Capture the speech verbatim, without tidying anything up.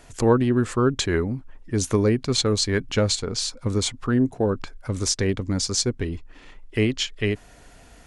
Authority referred to is the late Associate Justice of the Supreme Court of the State of Mississippi, H. H.